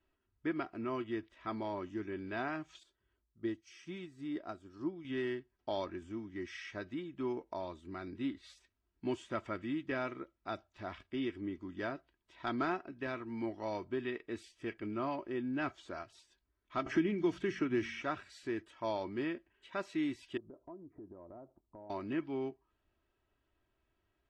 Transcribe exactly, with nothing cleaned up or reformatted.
به معنای تمایل نفس به چیزی از روی آرزوی شدید و آزمندی است. مصطفوی در التحقیق میگوید طمع در مقابل استغناء نفس است. همچنین گفته شده شخص طامع کسی است که به آنچه دارد قانع و